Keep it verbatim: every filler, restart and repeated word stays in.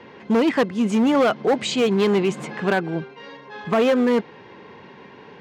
но их объединила общая ненависть к врагу. Военная